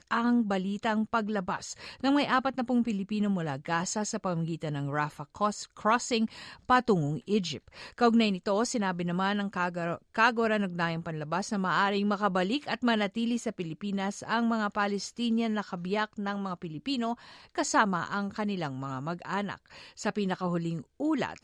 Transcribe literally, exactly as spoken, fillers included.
ang balitang paglabas ng may apat na pong Pilipino mula Gaza sa pamamagitan ng Rafah Crossing patungong Egypt. Kaugnay nito, sinabi naman ng Kagora Nagnayang Panlabas na maaring makabalik at manatili sa Pilipinas ang mga Palestinian na kabiyak ng mga Pilipino kasama ang kanilang mga mag-anak. Sa pinakahuling ulat